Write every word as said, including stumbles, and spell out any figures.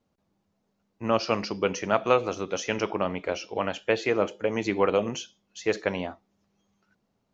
No són subvencionables les dotacions econòmiques o en espècie dels premis i guardons si és que n'hi ha.